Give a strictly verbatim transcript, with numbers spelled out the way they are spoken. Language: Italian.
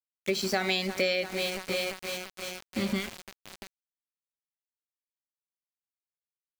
precisamente. Mm-hmm.